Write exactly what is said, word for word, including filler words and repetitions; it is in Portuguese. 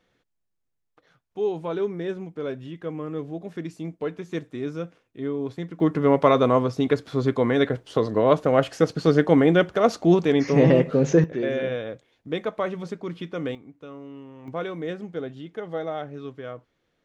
Pô, valeu mesmo pela dica, mano. Eu vou conferir sim, pode ter certeza. Eu sempre curto ver uma parada nova assim que as pessoas recomendam, que as pessoas gostam. Eu acho que se as pessoas recomendam é porque elas curtem, né? É, Então, com certeza. é bem capaz de você curtir também. Então, valeu mesmo pela dica. Vai lá resolver a